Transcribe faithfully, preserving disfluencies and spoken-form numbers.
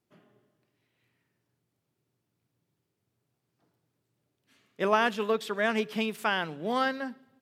Elijah looks around. He can't find one